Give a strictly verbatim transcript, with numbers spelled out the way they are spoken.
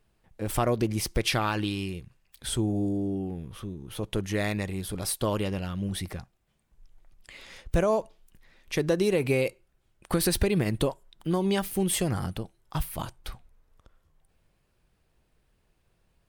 eh, farò degli speciali su, su sottogeneri, sulla storia della musica. Però c'è da dire che questo esperimento non mi ha funzionato affatto.